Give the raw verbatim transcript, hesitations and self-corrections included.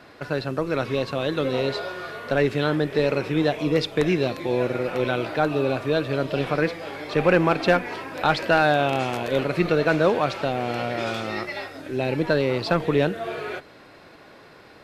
Plaza de San Roque de la ciudad de Sabadell, donde es tradicionalmente recibida y despedida por el alcalde de la ciudad, el señor Antonio Farrés, se pone en marcha hasta el recinto de Candau, hasta la ermita de San Julián,